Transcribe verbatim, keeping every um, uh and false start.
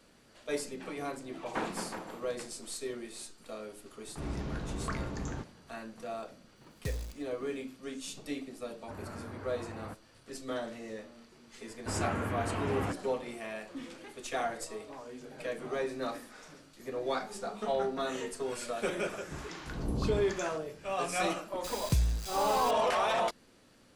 Basically, put your hands in your pockets, we're raising some serious dough for Christie's in Manchester, and uh, get, you know, really reach deep into those pockets, because if we raise enough, this man here is going to sacrifice all of his body hair for charity. Okay, if we raise enough, you're going to wax that whole manly torso. Show your belly. Oh, Let's no. See. Oh, come on. Oh, all right.